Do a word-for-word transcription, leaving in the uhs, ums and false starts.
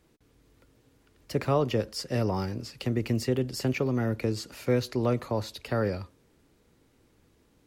Tecalen Airlines can be considered Central America's first low-cost carrier.